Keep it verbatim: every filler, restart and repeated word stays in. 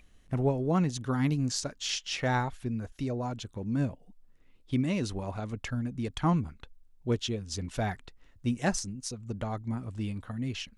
And while one is grinding such chaff in the theological mill, he may as well have a turn at the atonement, which is, in fact, the essence of the dogma of the Incarnation.